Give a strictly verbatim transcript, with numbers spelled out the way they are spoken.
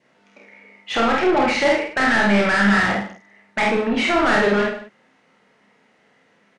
شما که مشرف به همه محل، مگه میشه اومده با